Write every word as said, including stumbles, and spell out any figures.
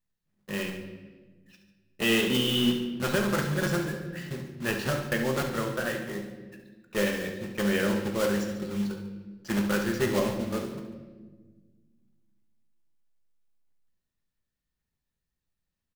Eh, eh, y no sé, me parece interesante. De hecho, tengo unas preguntas ahí que, que, que me dieron un poco de risa. Entonces, no sé, si te parece, si jugamos un rato.